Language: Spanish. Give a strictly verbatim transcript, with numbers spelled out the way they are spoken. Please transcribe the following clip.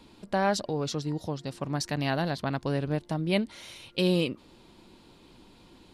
o esos dibujos de forma escaneada las van a poder ver también. Eh,